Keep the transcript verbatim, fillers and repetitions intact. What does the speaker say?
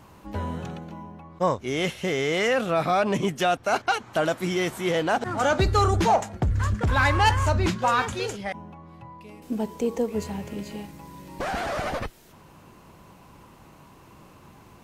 एहे, रहा नहीं जाता, तड़प ही ऐसी है ना। और अभी तो रुको, क्लाइमैक्स अभी बाकी है। बत्ती तो बुझा दीजिए।